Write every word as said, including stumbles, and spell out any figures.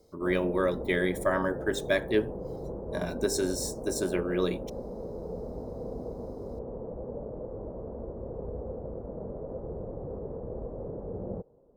real world dairy farmer perspective, uh, this is this is a really